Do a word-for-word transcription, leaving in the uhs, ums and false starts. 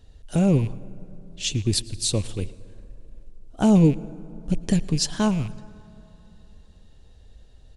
"Oh," she whispered softly. "Oh, but that was hard."